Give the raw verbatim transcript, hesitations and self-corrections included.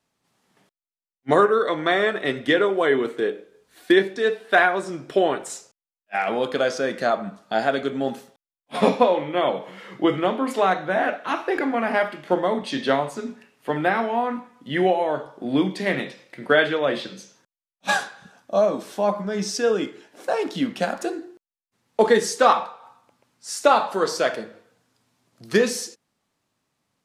Murder a man and get away with it. fifty thousand points. Ah, what could I say, Captain? I had a good month. Oh no, with numbers like that, I think I'm going to have to promote you, Johnson. From now on, you are Lieutenant. Congratulations. Oh, fuck me silly. Thank you, Captain. Okay, stop. Stop for a second. This